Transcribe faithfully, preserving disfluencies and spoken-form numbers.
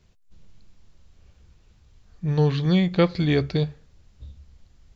нужны котлеты